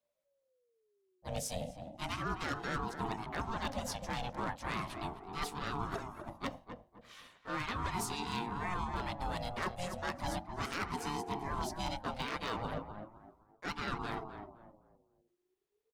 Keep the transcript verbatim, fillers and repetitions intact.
Let me see. And I don't know, I was going to, I want to concentrate upon trash. That's what I want. Alright, I want to see a real woman doing it. Not this one, because what happens is the girls get it. Okay, I got one. I got one.